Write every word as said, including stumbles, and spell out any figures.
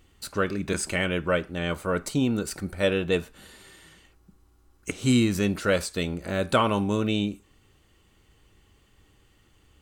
It's greatly discounted right now. For a team that's competitive, he is interesting. Uh, Donald Mooney,